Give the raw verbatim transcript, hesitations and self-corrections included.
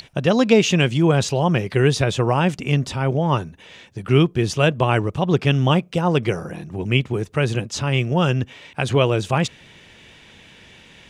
A delegation of U S lawmakers has arrived in Taiwan. The group is led by Republican Mike Gallagher and will meet with President Tsai Ing-wen as well as Vice